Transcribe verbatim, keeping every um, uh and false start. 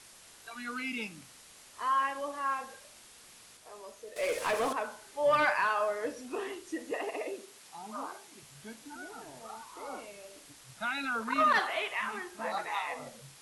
Tell me a reading. I will have, I almost said eight. I will have four hours by today. All right. Good job. Yeah, Tyler, read it. I'll have eight hours by today.